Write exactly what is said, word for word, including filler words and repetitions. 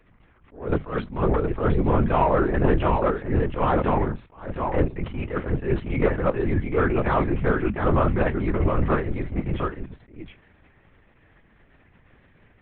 for the first month, for the first one dollar, and then dollars, and then five dollars, five dollars. And the key difference is you get up to you get thirty thousand characters down on that, you can run for it, and you can start into speech.